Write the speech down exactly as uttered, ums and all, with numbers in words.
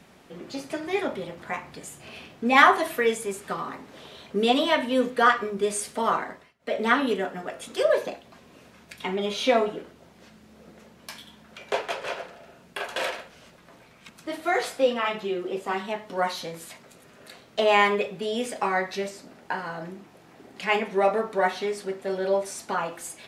Just a little bit of practice. Now the frizz is gone. Many of you have gotten this far, but now you don't know what to do with it. I'm going to show you. The first thing I do is I have brushes, and these are just um, kind of rubber brushes with the little spikes.